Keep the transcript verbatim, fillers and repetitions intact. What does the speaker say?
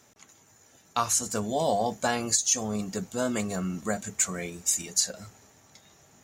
After the war, Banks joined the Birmingham Repertory Theatre.